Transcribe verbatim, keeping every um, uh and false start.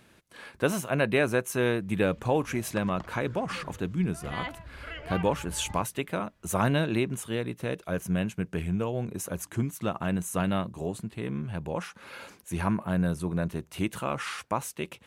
Das ist einer der Sätze, die der Poetry Slammer Kai Bosch auf der Bühne sagt. Kai Bosch ist Spastiker. Seine Lebensrealität als Mensch mit Behinderung ist als Künstler eines seiner großen Themen. Herr Bosch, Sie haben eine sogenannte Tetraspastik.